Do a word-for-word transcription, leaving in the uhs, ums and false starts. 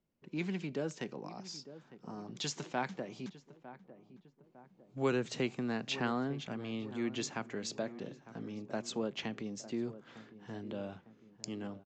even if he does take a loss, um, just the fact that he would have taken that challenge, I mean, you would just have to respect it. I mean, that's what champions do, and, uh, you know,